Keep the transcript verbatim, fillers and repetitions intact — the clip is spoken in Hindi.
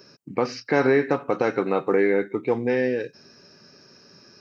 बस का रेट अब पता करना पड़ेगा क्योंकि हमने